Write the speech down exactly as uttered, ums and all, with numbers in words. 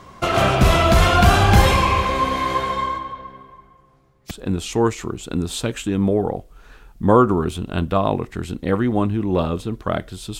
And the sorcerers, and the sexually immoral, murderers, and idolaters, and everyone who loves and practices